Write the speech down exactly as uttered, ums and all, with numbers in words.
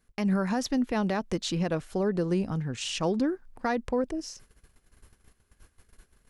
"And her husband found out that she had a fleur-de-lis on her shoulder?" cried Porthos.